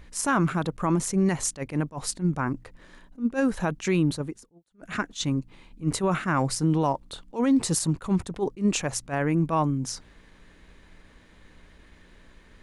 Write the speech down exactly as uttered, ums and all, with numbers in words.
Sam had a promising nest egg in a Boston bank, and both had dreams of its ultimate hatching into a house and lot, or into some comfortable interest-bearing bonds.